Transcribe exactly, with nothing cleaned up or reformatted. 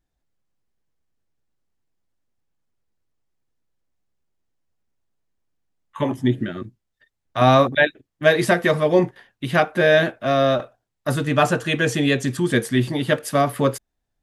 Kommt es nicht mehr an. Äh, weil, weil ich sage dir auch warum. Ich hatte, äh, also die Wassertriebe sind jetzt die zusätzlichen. Ich habe zwar vor